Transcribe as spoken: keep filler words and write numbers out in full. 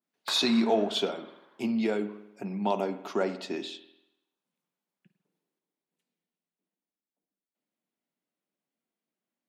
See also Inyo and Mono craters.